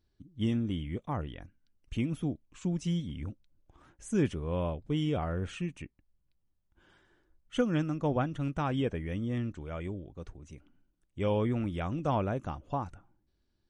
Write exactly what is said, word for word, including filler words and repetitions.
因利于二言，平素枢机以用，四者微而失之。圣人能够完成大业的原因主要有五个途径，有用阳道来感化的，